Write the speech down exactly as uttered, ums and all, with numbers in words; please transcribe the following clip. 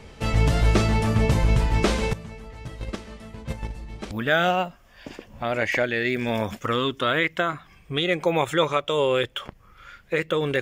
Ahora ya le dimos producto a esta. Miren cómo afloja todo esto. Esto es un